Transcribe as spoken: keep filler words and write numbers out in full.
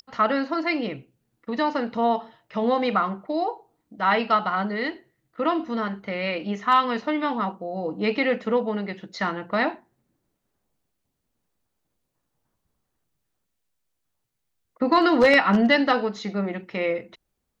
다른 선생님, 교장 선생님 더 경험이 많고 나이가 많은 그런 분한테 이 사항을 설명하고 얘기를 들어보는 게 좋지 않을까요? 그거는 왜 안 된다고 지금 이렇게